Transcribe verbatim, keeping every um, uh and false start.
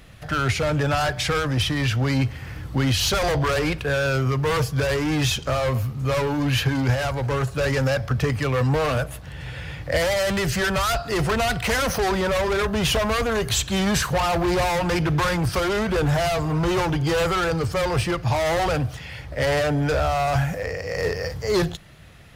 After Sunday night services, we we celebrate uh, the birthdays of those who have a birthday in that particular month. And if you're not, if we're not careful, you know, there'll be some other excuse why we all need to bring food and have a meal together in the fellowship hall, and and uh, it.